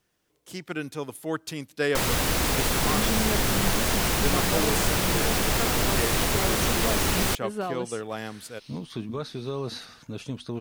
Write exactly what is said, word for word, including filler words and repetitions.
Keep it until the fourteenth day of the month. Shall kill their lambs at... Ну, судьба связалась. Начнем с того,